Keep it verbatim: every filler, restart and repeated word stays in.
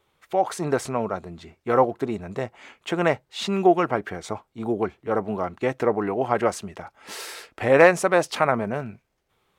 Fox in the Snow라든지 여러 곡들이 있는데 최근에 신곡을 발표해서 이 곡을 여러분과 함께 들어보려고 가져왔습니다. 벨 앤 세바스찬 하면은